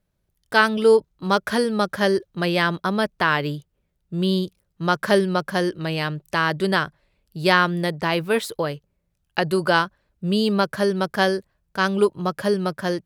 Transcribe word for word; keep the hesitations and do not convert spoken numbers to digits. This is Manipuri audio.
ꯀꯥꯡꯂꯨꯞ ꯃꯈꯜ ꯃꯈꯜ ꯃꯌꯥꯝ ꯑꯃ ꯇꯥꯔꯤ, ꯃꯤ ꯃꯈꯜ ꯃꯈꯜ ꯃꯌꯥꯝ ꯇꯥꯗꯨꯅ ꯌꯥꯝꯅ ꯗꯥꯏꯕꯔꯁ ꯑꯣꯏ, ꯑꯗꯨꯒ ꯃꯤ ꯃꯈꯜ ꯃꯈꯜ ꯀꯥꯡꯂꯨꯞ ꯃꯈꯜ ꯃꯈꯜ